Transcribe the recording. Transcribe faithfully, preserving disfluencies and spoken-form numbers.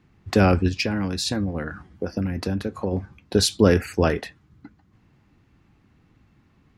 Dove is generally similar, with an identical display flight.